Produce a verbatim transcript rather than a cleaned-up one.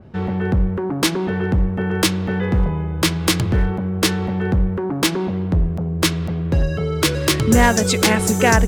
Now that you asked, we gotta